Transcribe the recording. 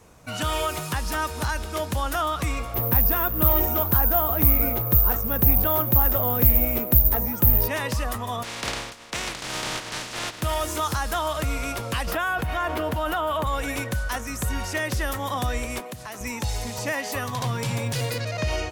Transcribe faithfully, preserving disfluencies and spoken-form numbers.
جان عجب قد و بالایی، عجب ناز و ادایی، عظمتی جان فدایی، عزیز تو چشم ما ناز و ادایی، عجب قد و بالایی، عزیز تو چشم مایی، عزیز تو چشم مایی.